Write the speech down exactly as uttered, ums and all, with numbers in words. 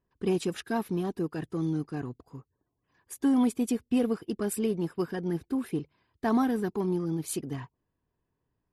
пряча в шкаф мятую картонную коробку. Стоимость этих первых и последних выходных туфель Тамара запомнила навсегда.